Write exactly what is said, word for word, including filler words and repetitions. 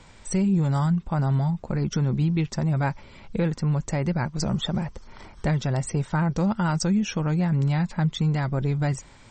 سه یونان، پاناما، کره جنوبی، بریتانیا و ایالات متحده برگزار می شود. در جلسه فردا اعضای شورای امنیت همچنین درباره وضعیت